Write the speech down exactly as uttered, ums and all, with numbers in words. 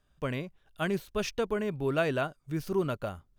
पणे आणि स्पष्टपणे बोलायला विसरू नका.